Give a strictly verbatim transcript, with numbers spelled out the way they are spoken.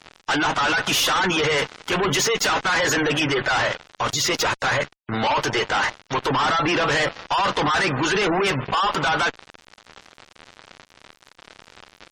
अल्लाह ताला की शान यह है कि वो जिसे चाहता है जिंदगी देता है और जिसे चाहता है मौत देता है। वो तुम्हारा भी रब है और तुम्हारे गुजरे हुए बाप दादा